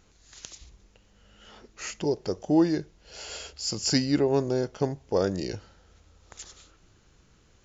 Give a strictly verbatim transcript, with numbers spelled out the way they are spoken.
что такое социированная компания